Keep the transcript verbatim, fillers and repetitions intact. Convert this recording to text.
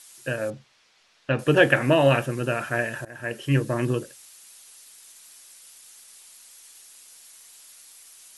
呃呃不太感冒啊什么的，还还还挺有帮助的。